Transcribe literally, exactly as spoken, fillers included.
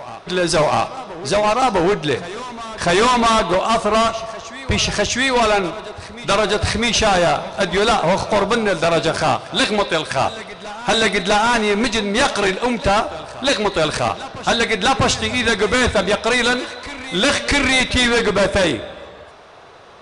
لزوعة زوعة بودله خيومة جو أثرة بيش خشوي ولا درجة خميشايا أديولا هو قربنا لدرجة خا لغمط الخا هلا قد لاني مجد ميقري الأمتا لغمط الخا هلا قد لا بشتي إذا قبيثة بيقريلا لخ كريتي وقبثي